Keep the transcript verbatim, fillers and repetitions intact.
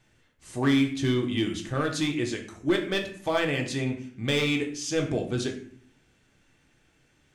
Free to use. Currency is equipment financing made simple. Visit